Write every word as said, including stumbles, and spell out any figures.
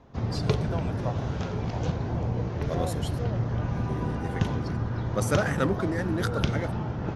كده ونطلع كلنا. خلاص قشطة، دي فكرة لذيذة. بس لا احنا ممكن يعني نخطف حاجة